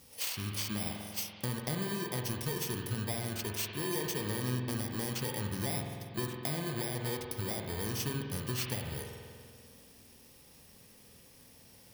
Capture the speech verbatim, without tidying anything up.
Math, an Emory Education combines experiential learning in Atlanta and the rest with unrivaled collaboration and discovery.